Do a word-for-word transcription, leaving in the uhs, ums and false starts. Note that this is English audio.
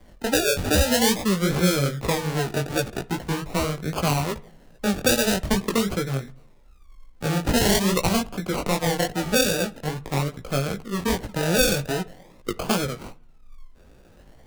The presidential reserve government existed between current retired and President Constitutional. And the president was asked to discover what reserve on private declared was not available, but curve.